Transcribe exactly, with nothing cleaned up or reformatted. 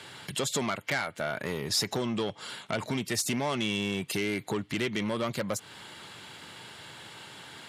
piuttosto marcata, eh, secondo alcuni testimoni, che colpirebbe in modo anche abbastanza